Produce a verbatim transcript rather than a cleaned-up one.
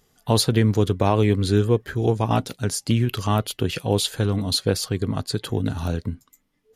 Außerdem wurde Bariumsilberpyruvat als Dihydrat durch Ausfällung aus wässrigem Aceton erhalten.